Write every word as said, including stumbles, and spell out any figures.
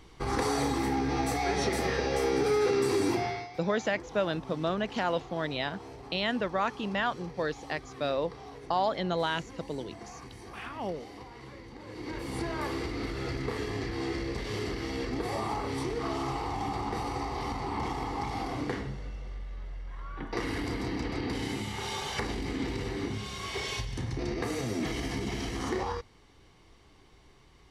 The Horse Expo in Pomona, California, and the Rocky Mountain Horse Expo, all in the last couple of weeks. Wow.